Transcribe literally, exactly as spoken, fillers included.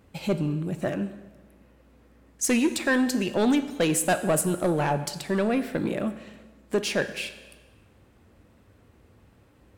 hidden within. So you turned to the only place that wasn't allowed to turn away from you, the church.